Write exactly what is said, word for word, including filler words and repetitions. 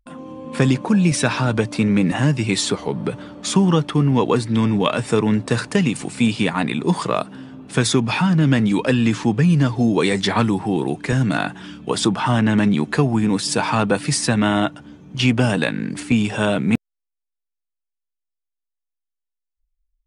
فلكل سحابة من هذه السحب صورة ووزن وأثر تختلف فيه عن الأخرى، فسبحان من يؤلف بينه ويجعله ركاما، وسبحان من يكون السحاب في السماء جبالا فيها من